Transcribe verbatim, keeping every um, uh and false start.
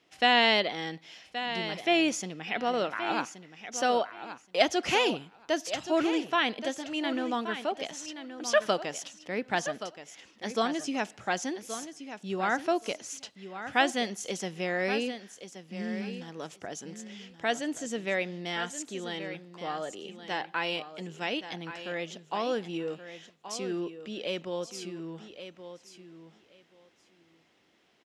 fed and fed do my face and do my hair, blah, blah, blah, blah. So it's okay. That's totally fine. It doesn't mean I'm no longer focused. I'm still focused, very present. As long as you have presence, you are focused. Presence is a very, mm, I love presence. Presence is a very masculine quality that I invite and encourage all of you to be able to